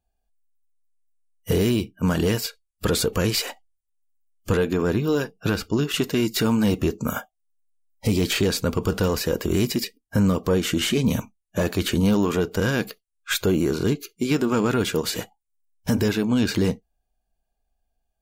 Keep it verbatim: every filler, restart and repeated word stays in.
«Эй, малец, просыпайся!» проговорило расплывчатое темное пятно. Я честно попытался ответить, но по ощущениям окоченел уже так, что язык едва ворочался. Даже мысли